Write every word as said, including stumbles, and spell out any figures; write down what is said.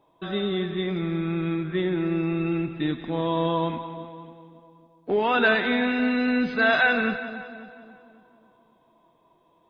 عزيز ذي انتقام ولئن سألت